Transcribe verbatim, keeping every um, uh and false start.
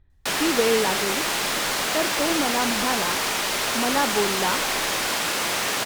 किती वेळ लागेल. तर तो मला म्हणाला, मला बोलला,